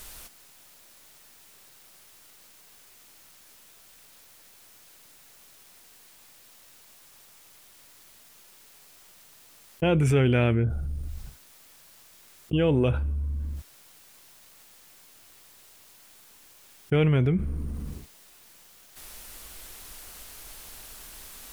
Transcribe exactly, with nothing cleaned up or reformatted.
Hadi söyle abi. Yolla. Görmedim.